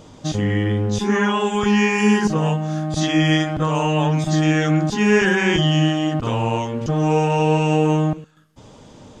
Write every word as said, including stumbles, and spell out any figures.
寻求一扫，心当清洁一当中。